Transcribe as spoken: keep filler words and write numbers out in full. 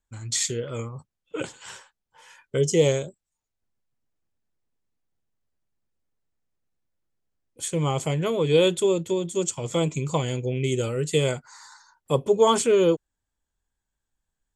难吃，嗯，而且是吗？反正我觉得做做做炒饭挺考验功力的，而且，呃，不光是